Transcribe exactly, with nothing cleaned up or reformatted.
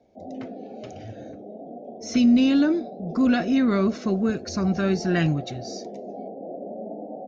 See Neelam Gula Iro for works on those languages.